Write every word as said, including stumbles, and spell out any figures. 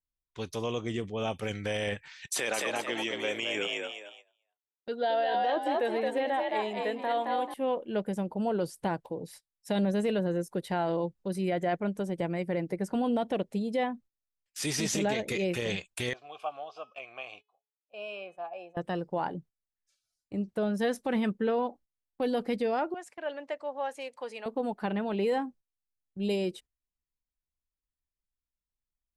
pues todo lo que yo pueda aprender será, será como que bienvenido. bienvenido. Pues la verdad, si te soy sincera, he intentado mucho lo que son como los tacos. O sea, no sé si los has escuchado o si allá de pronto se llame diferente, que es como una tortilla Sí, sí, y tú sí, la... que, que, Eso, que, que es muy famosa en México. esa, esa, tal cual. Entonces, por ejemplo, pues lo que yo hago es que realmente cojo así, cocino como carne molida, le echo